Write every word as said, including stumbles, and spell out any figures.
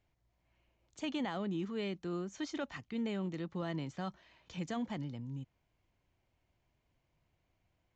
책이 나온 이후에도 수시로 바뀐 내용들을 보완해서 개정판을 냅니다.